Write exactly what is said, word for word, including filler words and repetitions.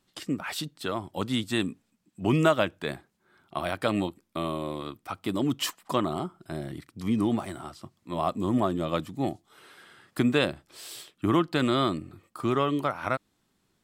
맛있죠. 어디 이제 못 나갈 때 어, 약간 뭐 어, 밖에 너무 춥거나 예, 이렇게 눈이 너무 많이 나와서 너무 많이 와가지고 근데 이럴 때는 그런 걸 알아.